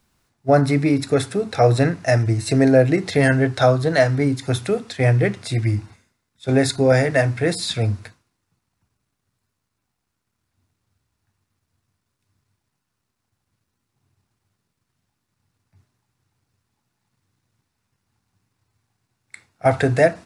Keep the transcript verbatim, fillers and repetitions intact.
one G B equals to one thousand M B. Similarly, three hundred thousand M B equals to three hundred G B. So let's go ahead and press shrink. After that,